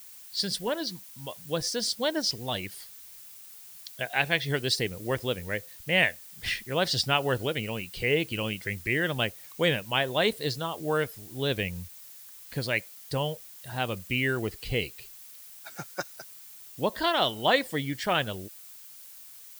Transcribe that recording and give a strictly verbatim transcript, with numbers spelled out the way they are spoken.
Since when is was this? When is life? I've actually heard this statement: worth living, right? Man, your life's just not worth living. You don't eat cake, you don't eat drink beer, and I'm like, wait a minute, my life is not worth living because I don't have a beer with cake. What kind of life are you trying to?